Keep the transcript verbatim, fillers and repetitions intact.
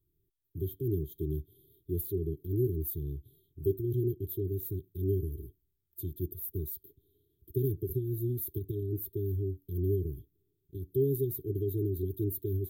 Do španělštiny je slovo añoranza vytvořeno od slovesa añorar, cítit stesk, které pochází z katalánského añora, a to je zas odvozeno z latinského